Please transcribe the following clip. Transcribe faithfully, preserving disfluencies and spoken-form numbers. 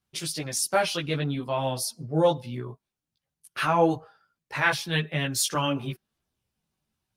interesting, especially given Yuval's worldview, how passionate and strong he